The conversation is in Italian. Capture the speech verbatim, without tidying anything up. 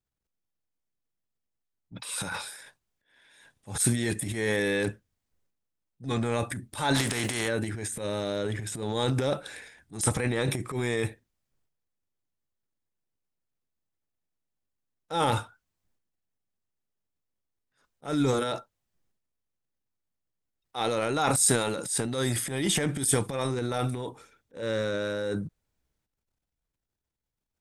Posso dirti che non ho la più pallida idea di questa, di questa domanda, non saprei neanche come... Ah, allora, allora l'Arsenal, se andò in finale di Champions, stiamo parlando dell'anno eh,